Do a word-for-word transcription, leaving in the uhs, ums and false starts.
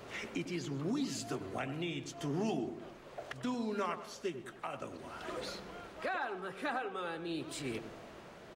It is wisdom one needs to rule. Do not think otherwise. Calma, calma, amici.